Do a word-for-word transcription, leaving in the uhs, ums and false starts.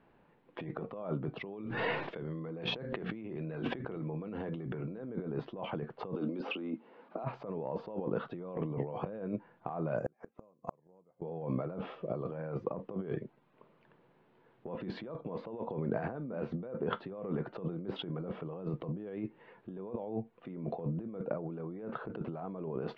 في قطاع البترول، فمما لا شك فيه أن الفكر الممنهج لبرنامج الإصلاح الاقتصادي المصري أحسن وأصاب الاختيار للرهان على الحصان الرابح وهو ملف الغاز الطبيعي. وفي سياق ما سبق، من أهم أسباب اختيار الاقتصاد المصري ملف الغاز الطبيعي لوضعه في مقدمة أولويات خطة العمل والإصلاح